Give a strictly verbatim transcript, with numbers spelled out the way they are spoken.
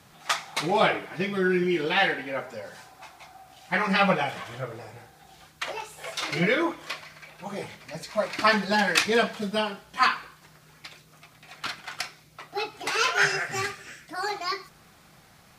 Boy, I think we're going to need a ladder to get up there. I don't have a ladder. You have a ladder? Yes. You do? Okay, let's climb the ladder to get up to the top. But Daddy's not tall enough.